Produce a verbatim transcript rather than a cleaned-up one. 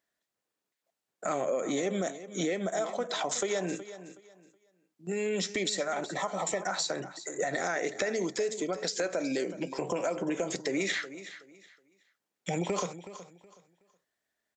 اه يا اما يا اما اخد حرفيا مش بيبسي، انا هاخد حرفيا احسن يعني اه الثاني والثالث في مركز ثلاثه اللي ممكن يكون ارجو كان في التاريخ، ممكن ياخد